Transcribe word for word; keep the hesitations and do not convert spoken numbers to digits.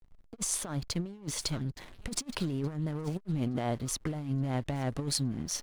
This sight amused him, particularly when there were women there displaying their bare bosoms.